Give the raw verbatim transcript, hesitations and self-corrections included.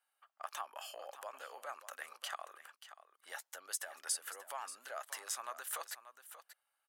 att han var havande och väntade en kalv. Jätten bestämde sig för att vandra tills han hade fött